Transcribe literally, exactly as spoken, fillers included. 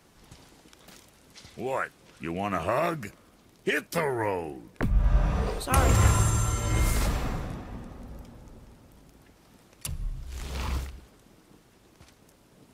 What? You want a hug? Hit the road! Sorry.